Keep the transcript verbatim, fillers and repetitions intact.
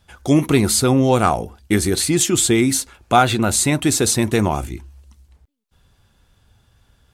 Compreensão oral. Exercício seis, página cento e sessenta e nove.